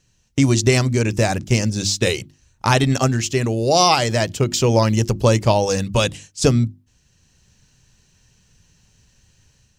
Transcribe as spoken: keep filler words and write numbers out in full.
He was damn good at that at Kansas State. I didn't understand why that took so long to get the play call in, but some